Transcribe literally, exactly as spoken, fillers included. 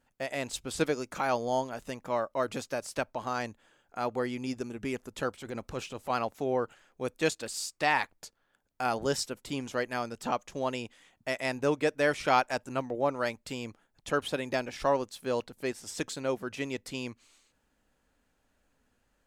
and specifically Kyle Long, I think are are just that step behind uh, where you need them to be if the Terps are going to push the Final Four with just a stacked uh, list of teams right now in the top twenty, and they'll get their shot at the number one ranked team. The Terps heading down to Charlottesville to face the six and oh Virginia team.